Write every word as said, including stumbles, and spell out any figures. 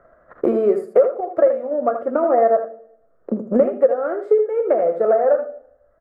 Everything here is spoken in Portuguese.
Isso. Eu comprei uma que não era nem grande nem média, ela era